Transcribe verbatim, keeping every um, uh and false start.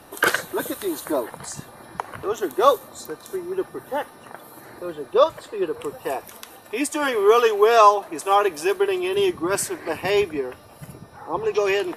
Look at these goats. Those are goats. That's for you to protect. Those are goats for you to protect. He's doing really well. He's not exhibiting any aggressive behavior. I'm going to go ahead and